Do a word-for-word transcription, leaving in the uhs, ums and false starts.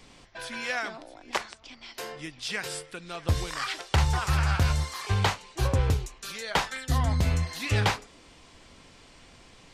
T M, no one else can help. You're just another winner. Yeah, uh, yeah.